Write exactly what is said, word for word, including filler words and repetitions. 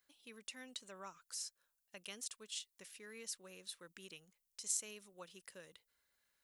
He returned to the rocks, against which the furious waves were beating, to save what he could.